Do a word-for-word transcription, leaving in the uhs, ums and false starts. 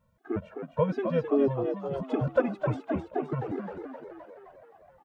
거기서 이제 그 숫자리 짚고 있고